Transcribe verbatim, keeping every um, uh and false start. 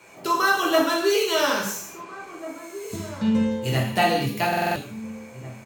¡Tomamos las Malvinas! ¡Tomamos las Malvinas! Era tal el escándalo